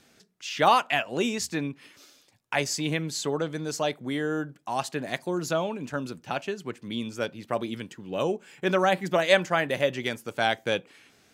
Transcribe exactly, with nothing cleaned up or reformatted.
shot at least, and I see him sort of in this like weird Austin Eckler zone in terms of touches, which means that he's probably even too low in the rankings, but I am trying to hedge against the fact that